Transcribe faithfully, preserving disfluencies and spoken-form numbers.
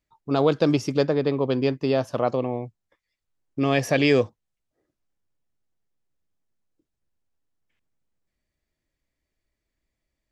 una vuelta en bicicleta que tengo pendiente ya hace rato no, no he salido.